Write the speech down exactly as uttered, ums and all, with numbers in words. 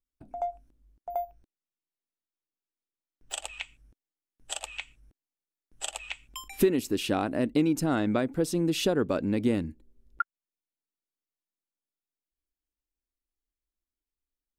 Finish the shot at any time by pressing the shutter button again.